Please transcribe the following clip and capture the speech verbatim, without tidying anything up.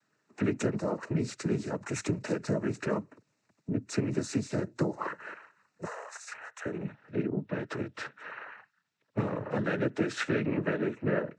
liegt dann auch nicht, wie ich abgestimmt hätte, aber ich glaube, mit ziemlicher Sicherheit doch für den E U-Beitritt. Alleine deswegen, weil ich mir